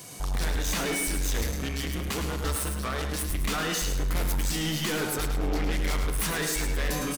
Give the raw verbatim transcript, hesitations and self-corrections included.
Keine Scheiße checken, lieben ohne das sind beides die gleichen. Du kannst mich hier als Alkoholiker bezeichnen, wenn du